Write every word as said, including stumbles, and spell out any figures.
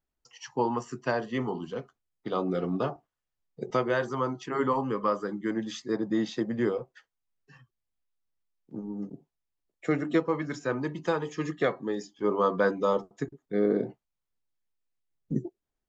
küçük olması tercihim olacak planlarımda. E, tabii her zaman için öyle olmuyor. Bazen gönül işleri değişebiliyor. Hmm, Çocuk yapabilirsem de bir tane çocuk yapmayı istiyorum abi ben de artık. E,